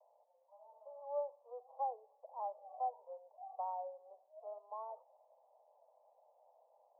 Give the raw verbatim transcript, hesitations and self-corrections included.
He was replaced as president by Mister Mark